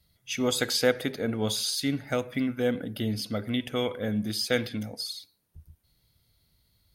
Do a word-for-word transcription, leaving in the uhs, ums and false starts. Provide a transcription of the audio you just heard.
She was accepted and was seen helping them against Magneto and the Sentinels.